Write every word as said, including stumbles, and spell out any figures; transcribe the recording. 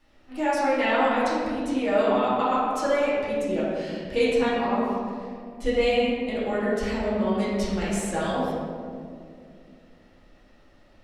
Because right now I took P T O uh, uh, today P T O, paid time off today in order to have a moment to myself